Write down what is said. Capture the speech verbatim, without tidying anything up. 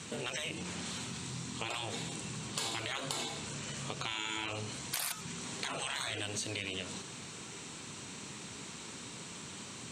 nanti kalau kadang bakal teruraikan sendirinya.